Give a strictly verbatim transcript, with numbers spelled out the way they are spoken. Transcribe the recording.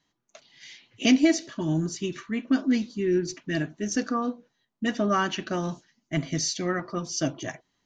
In his poems he frequently used metaphysical, mythological, and historical subjects.